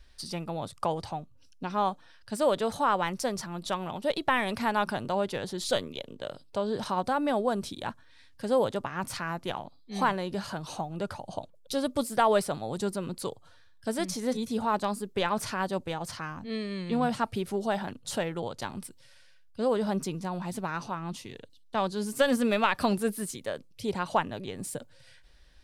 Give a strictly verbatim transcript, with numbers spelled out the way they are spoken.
之间跟我沟通，然后可是我就化完正常的妆容，就一般人看到可能都会觉得是顺眼的，都是好的没有问题啊，可是我就把它擦掉，换了一个很红的口红、嗯、就是不知道为什么我就这么做。可是其实集体化妆是不要擦就不要擦，嗯，因为它皮肤会很脆弱这样子。可是我就很紧张，我还是把它画上去了，但我就是真的是没办法控制自己的替它换了颜色。